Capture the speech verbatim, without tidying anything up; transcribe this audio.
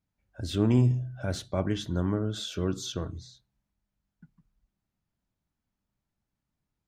Azzouni has published numerous short stories.